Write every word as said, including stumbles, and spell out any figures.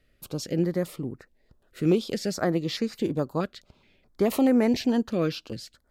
auf das Ende der Flut. Für mich ist es eine Geschichte über Gott, der von den Menschen enttäuscht ist